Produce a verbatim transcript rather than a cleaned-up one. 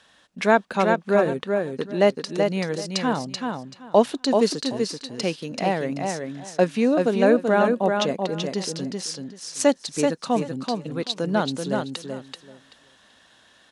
drab-coloured road, road that led to the nearest town, town offered to visitors, visitors taking airings, airings a view of a, a low brown object, object in the distance, distance said to be the convent in which the nuns lived. lived.